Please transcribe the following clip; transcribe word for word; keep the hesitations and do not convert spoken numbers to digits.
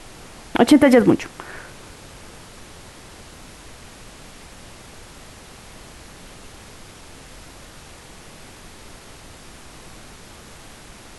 ochenta ya es mucho.